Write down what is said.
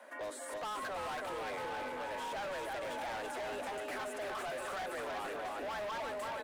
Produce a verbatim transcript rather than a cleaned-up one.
will sparkle like new, with a showroom finish guarantee and custom clothes for everyone. Why wait?